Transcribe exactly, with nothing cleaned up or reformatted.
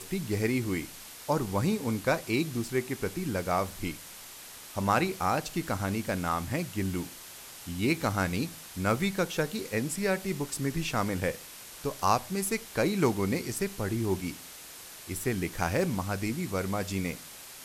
दोस्ती गहरी हुई और वहीं उनका एक दूसरे के प्रति लगाव भी। हमारी आज की कहानी का नाम है गिल्लू। ये कहानी नवीं कक्षा की एनसीईआरटी बुक्स में भी शामिल है, तो आप में से कई लोगों ने इसे पढ़ी होगी। इसे लिखा है महादेवी वर्मा जी ने